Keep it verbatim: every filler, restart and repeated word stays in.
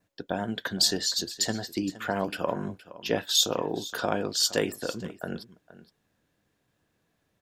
The band consists of Timothy Prudhomme, Jeff Soule, Kyle Statham, and